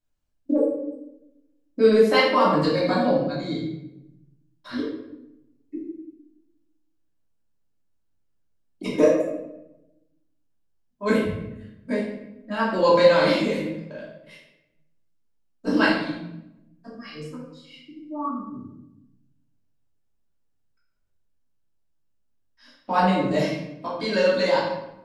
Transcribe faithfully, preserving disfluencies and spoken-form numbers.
คือแทรกกว่ามันจะเป็นประถมอะดิอุ้ยเฮ้ยน่ากลัวไปหน่อยสมัยสมัยสักช่วงปหนึ่งเลยป๊อปปี้เลิฟเลยอะ